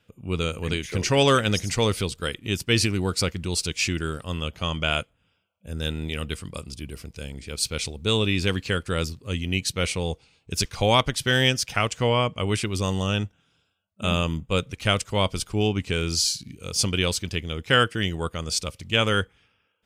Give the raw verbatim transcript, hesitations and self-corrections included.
with a with a controller, and the controller feels great. It basically works like a dual stick shooter on the combat, and then, you know, different buttons do different things. You have special abilities. Every character has a unique special. It's a co-op experience, couch co-op. I wish it was online, um, but the couch co-op is cool because uh, somebody else can take another character and you can work on this stuff together.